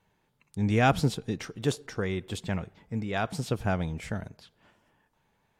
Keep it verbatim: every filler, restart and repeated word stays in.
In the absence of it, just trade, just generally, in the absence of having insurance,